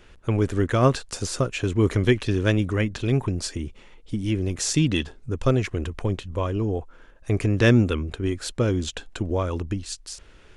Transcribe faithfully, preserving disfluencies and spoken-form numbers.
and with regard to such as were convicted of any great delinquency, he even exceeded the punishment appointed by law, and condemned them to be exposed to wild beasts.